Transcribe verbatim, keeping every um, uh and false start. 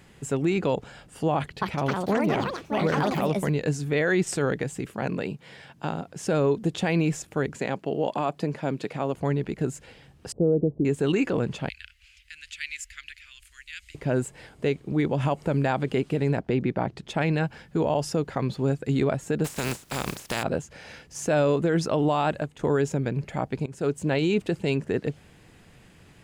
is illegal flock to California, California, where California, California is very surrogacy friendly. Uh, so the Chinese, for example, will often come to California because surrogacy is illegal in China. And the Chinese come to California because they we will help them navigate getting that baby back to China, who also comes with a U S citizen's um, status. So there's a lot of tourism and trafficking. So it's naive to think that if